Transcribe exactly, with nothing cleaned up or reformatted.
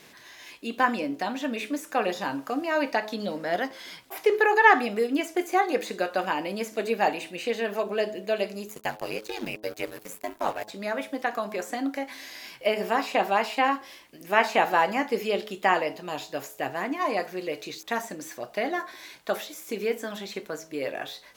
I pamiętam, że myśmy z koleżanką miały taki numer. W tym programie był niespecjalnie przygotowany. Nie spodziewaliśmy się, że w ogóle do Legnicy tam pojedziemy i będziemy występować. I miałyśmy taką piosenkę Wasia, Wasia, Wasia, Wania, ty wielki talent masz do wstawania, a jak wylecisz czasem z fotela, to wszyscy wiedzą, że się pozbierasz.